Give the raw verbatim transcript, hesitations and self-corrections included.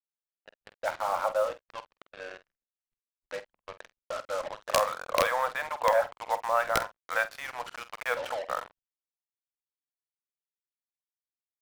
jeg har, har været i klub. Øh, og, og Jonas, inden du går, ja. du går for meget i gang, lad os sige, at du må skyde forkert to gange.